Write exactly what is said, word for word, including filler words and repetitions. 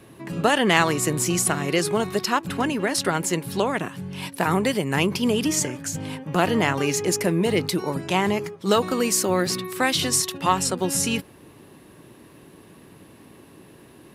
Bud and Allie's in Seaside is one of the top twenty restaurants in Florida. Founded in nineteen eighty-six, Bud and Allie's is committed to organic, locally sourced, freshest possible seafood.